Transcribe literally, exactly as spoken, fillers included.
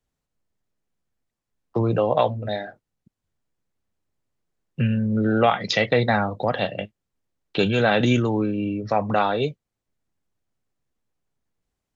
Tôi đố ông là ừm, loại trái cây nào có thể kiểu như là đi lùi vòng đời ấy.